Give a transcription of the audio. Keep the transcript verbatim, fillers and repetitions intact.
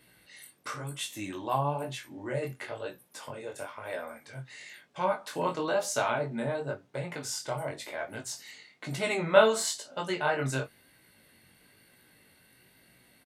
Approach the large red-colored Toyota Highlander, parked toward the left side near the bank of storage cabinets containing most of the items of